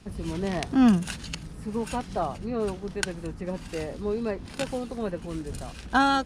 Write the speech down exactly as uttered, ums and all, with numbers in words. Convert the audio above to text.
私もね、うん、すごかった。ミオ送ってたけど違って、もう今北このとこまで混んでた。ああ。